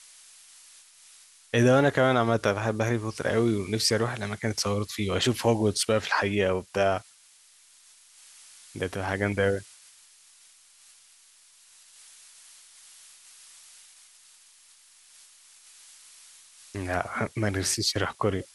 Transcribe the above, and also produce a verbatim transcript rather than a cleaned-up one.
ايه ده، انا كمان عامه بحب هاري بوتر قوي، ونفسي اروح الاماكن اللي اتصورت فيه واشوف هوجورتس بقى في الحقيقه وبتاع. ده تبقى حاجه جامده قوي. لا، ما نفسيش اروح كوريا.